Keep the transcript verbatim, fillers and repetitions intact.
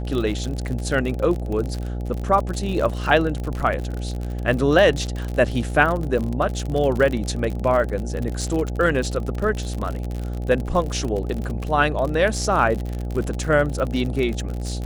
speculations concerning Oakwoods the property of Highland proprietors, and alleged that he found them much more ready to make bargains and extort earnest of the purchase money than punctual in complying on their side with the terms of the engagements.